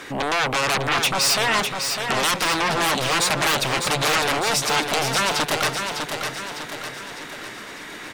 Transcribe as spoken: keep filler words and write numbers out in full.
много рабочей силы, для этого нужно ее собрать в определенном месте и сделать это как